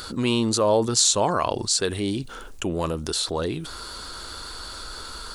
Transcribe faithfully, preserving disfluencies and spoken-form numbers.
means all this sorrow?" said he to one of the slaves.